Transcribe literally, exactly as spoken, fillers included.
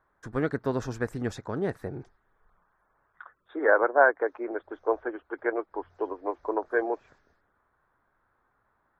Supoño que todos os veciños se coñecen. Sí, a verdade é que aquí nestes concellos pequenos, pois todos nos conocemos